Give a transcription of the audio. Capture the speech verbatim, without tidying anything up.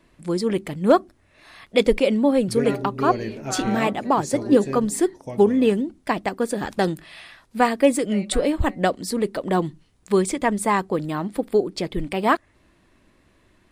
với du lịch cả nước. Để thực hiện mô hình du lịch o cóp, chị Mai đã bỏ rất nhiều công sức, vốn liếng, cải tạo cơ sở hạ tầng và gây dựng chuỗi hoạt động du lịch cộng đồng với sự tham gia của nhóm phục vụ chèo thuyền kayak.